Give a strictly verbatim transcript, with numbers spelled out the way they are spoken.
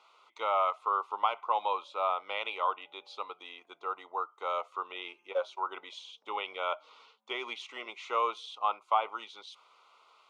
Uh, for, for my promos, uh, Manny already did some of the, the dirty work uh, for me. Yes, we're going to be doing uh, daily streaming shows on Five Reasons